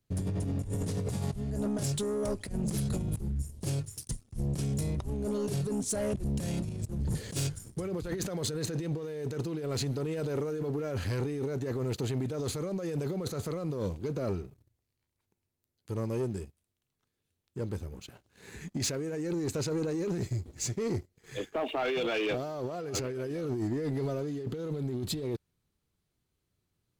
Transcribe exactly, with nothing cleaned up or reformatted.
I'm gonna master all kinds of kung fu. I'm gonna live inside a tiny zoo. Bueno, pues aquí estamos en este tiempo de tertulia, en la sintonía de Radio Popular, Herri Ratia, con nuestros invitados. Fernando Allende, ¿cómo estás, Fernando? ¿Qué tal? Fernando Allende. Ya empezamos ya. ¿Y Xavier Ayerdi? ¿Está Xavier Ayerdi? Sí. Está Xavier Ayerdi. Ah, vale, Xavier Ayerdi. Bien, qué maravilla. Y Pedro Mendiguchía, que